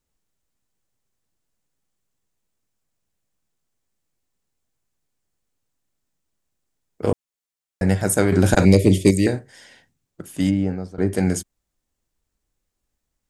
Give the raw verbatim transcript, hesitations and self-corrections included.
يعني حسب اللي خدناه في الفيزياء، في نظرية النسبة.